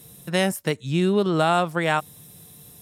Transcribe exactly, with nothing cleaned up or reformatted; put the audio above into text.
this, that you love reality.